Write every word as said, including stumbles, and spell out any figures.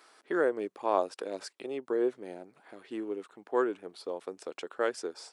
Here I may pause to ask any brave man how he would have comported himself in such a crisis.